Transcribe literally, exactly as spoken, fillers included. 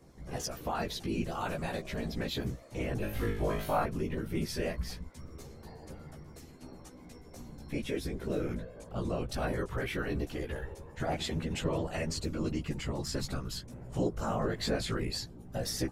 Has a five-speed automatic transmission and a three point five liter V six. Features include a low tire pressure indicator, traction control and stability control systems, full power accessories, a six